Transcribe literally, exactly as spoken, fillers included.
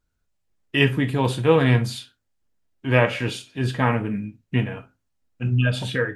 If we kill civilians, that's just is kind of an, you know, a necessary